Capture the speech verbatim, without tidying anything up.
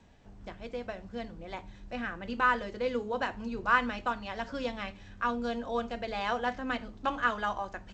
อยากให้เจ๊ไปเป็นเพื่อนหนูนี่แหละไปหามาที่บ้านเลยจะได้รู้ว่าแบบมึงอยู่บ้านไหมตอนนี้แล้วคือยังไงเอาเงินโอนกันไปแล้วแล้วทำไมต้องเอาเราออกจาก